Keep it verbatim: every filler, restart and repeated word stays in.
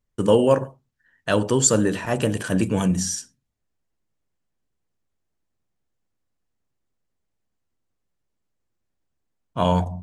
تدور او توصل للحاجه اللي تخليك مهندس. اه.